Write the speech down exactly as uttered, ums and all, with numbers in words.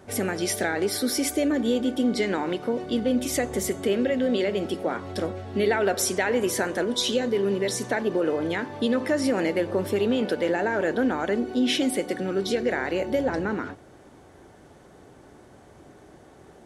magistrali sul sistema di editing genomico il ventisette settembre duemilaventiquattro nell'aula absidale di Santa Lucia dell'Università di Bologna in occasione del conferimento della laurea d'onore in Scienze e Tecnologie Agrarie dell'Alma Mater.